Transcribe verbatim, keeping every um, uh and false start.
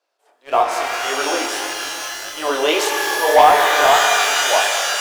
Do not seek to be released. You release for a while, do not for a while.